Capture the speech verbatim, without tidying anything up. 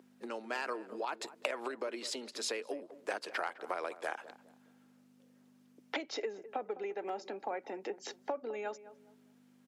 no matter what, everybody seems to say, oh, that's attractive, I like that. Pitch is probably the most important. It's probably also